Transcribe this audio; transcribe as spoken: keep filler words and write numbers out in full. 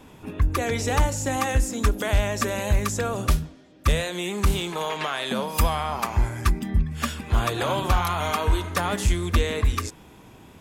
Carries essence in your presence, so let me be more my lover, my lover. Without you, there is